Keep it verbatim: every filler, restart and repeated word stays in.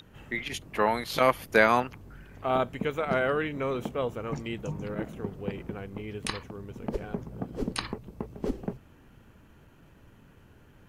Are you just throwing stuff down? Uh, because I already know the spells, I don't need them. They're extra weight, and I need as much room as I can.